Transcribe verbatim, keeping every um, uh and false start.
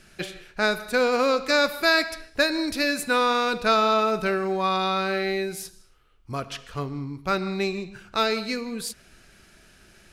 hath took effect, then 'tis not otherwise. Much company I use